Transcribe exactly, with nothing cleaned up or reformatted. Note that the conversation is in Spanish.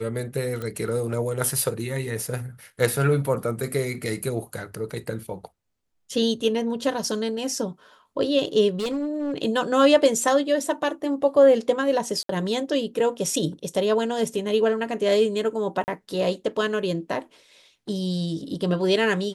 Obviamente requiero de una buena asesoría y eso es, eso es lo importante que, que hay que buscar. Creo que ahí está el foco. Sí, tienes mucha razón en eso. Oye, eh, bien, eh, no, no había pensado yo esa parte un poco del tema del asesoramiento y creo que sí, estaría bueno destinar igual una cantidad de dinero como para que ahí te puedan orientar y, y que me pudieran a mí